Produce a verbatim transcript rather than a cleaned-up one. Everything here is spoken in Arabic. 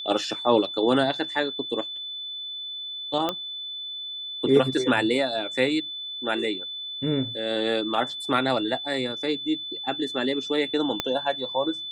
ارشحها لك. هو انا اخر حاجه كنت رحتها كنت ايه رحت هي؟ اسماعيليه، آه، فايد اسماعيليه. امم. أه ما اعرفش تسمع عنها ولا لا. هي فايد دي قبل اسماعيليه بشويه كده، منطقه هاديه خالص.